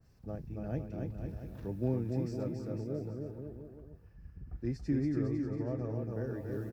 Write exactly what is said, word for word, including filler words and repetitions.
nineteen nineteen, from Wounds East Side. These two heroes brought on very, very